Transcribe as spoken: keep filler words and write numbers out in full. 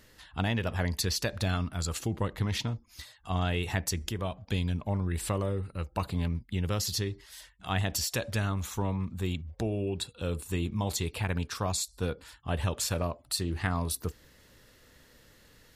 And I ended up having to step down as a Fulbright commissioner. I had to give up being an honorary fellow of Buckingham University. I had to step down from the board of the Multi-Academy Trust that I'd helped set up to house the